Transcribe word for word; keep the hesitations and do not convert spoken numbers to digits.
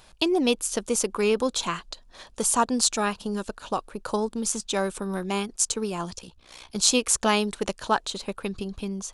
In the midst of this agreeable chat, the sudden striking of a clock recalled Missus Joe from romance to reality, and she exclaimed with a clutch at her crimping pins,